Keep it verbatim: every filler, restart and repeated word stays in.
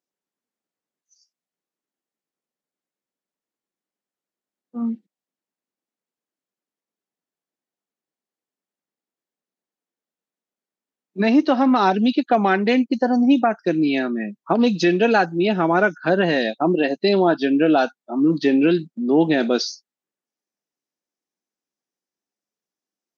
हुँ। नहीं तो हम आर्मी के कमांडेंट की तरह नहीं बात करनी है हमें, हम एक जनरल आदमी है, हमारा घर है, हम रहते हैं वहाँ, जनरल आद, हम लोग जनरल लोग हैं बस।